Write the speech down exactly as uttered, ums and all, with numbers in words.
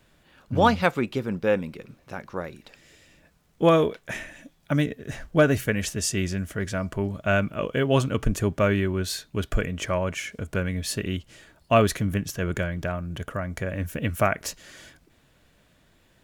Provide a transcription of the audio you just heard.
Why mm. have we given Birmingham that grade? Well, I mean, where they finished this season, for example, um, it wasn't up until Bowyer was, was put in charge of Birmingham City. I was convinced they were going down under Karanka. In, in fact,